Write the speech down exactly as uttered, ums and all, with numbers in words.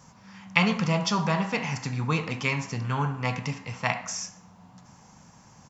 Any potential benefit has to be weighed against the known negative effects.